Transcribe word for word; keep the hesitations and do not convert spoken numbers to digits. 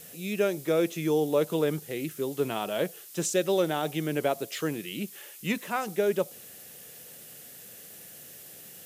You don't go to your local M P, Phil Donato, to settle an argument about the Trinity. You can't go to